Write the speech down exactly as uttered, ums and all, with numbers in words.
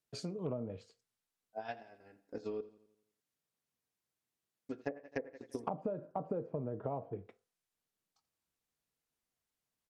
essen oder nicht? Nein, nein, nein. Also mit Tech, Tech zu tun. Abseits, abseits von der Grafik.